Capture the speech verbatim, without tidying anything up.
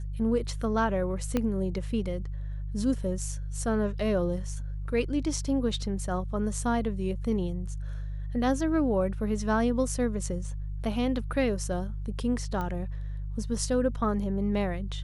in which the latter were signally defeated, Xuthus, son of Aeolus, greatly distinguished himself on the side of the Athenians, and as a reward for his valuable services, the hand of Creusa, the king's daughter, was bestowed upon him in marriage.